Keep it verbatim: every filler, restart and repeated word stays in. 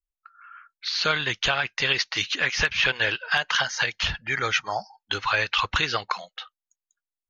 Seules les caractéristiques exceptionnelles intrinsèques du logement devraient être prises en compte.